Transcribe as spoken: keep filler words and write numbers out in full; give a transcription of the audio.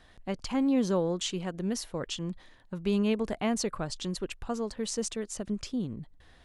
At ten years old, she had the misfortune of being able to answer questions which puzzled her sister at seventeen.